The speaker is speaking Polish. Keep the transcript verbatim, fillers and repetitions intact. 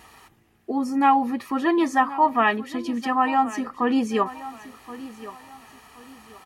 Uznał wytworzenie zachowań przeciwdziałających kolizjom